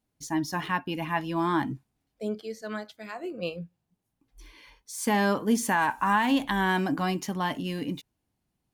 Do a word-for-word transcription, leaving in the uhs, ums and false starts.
I'm so happy to have you on. Thank you so much for having me. So, Lisa, I am going to let you introduce